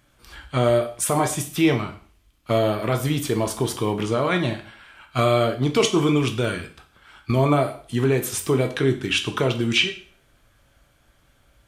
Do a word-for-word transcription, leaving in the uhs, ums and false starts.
Сама система развития московского образования не то что вынуждает, но она является столь открытой, что каждый учитель